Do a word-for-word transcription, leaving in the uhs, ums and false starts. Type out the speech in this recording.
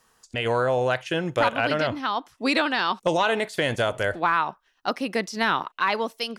mayoral election, but Probably I don't know. Didn't help. We don't know. A lot of Knicks fans out there. Wow. Okay, good to know. I will think